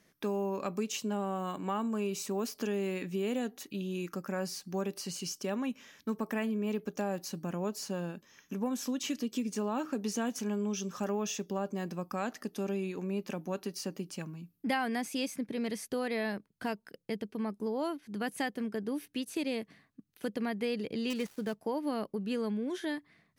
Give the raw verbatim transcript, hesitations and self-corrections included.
то обычно мамы и сестры верят и как раз борются с системой, ну, по крайней мере, пытаются бороться. В любом случае, в таких делах обязательно нужен хороший платный адвокат, который умеет работать с этой темой. Да, у нас есть, например, история, как это помогло. В двадцатом году в Питере фотомодель Лили Судакова убила мужа